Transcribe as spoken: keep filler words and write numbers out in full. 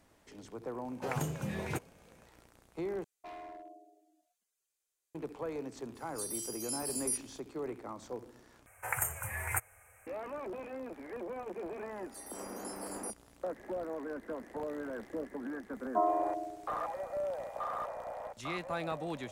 with their own ground control. Here's to play in its entirety for the United Nations Security Council.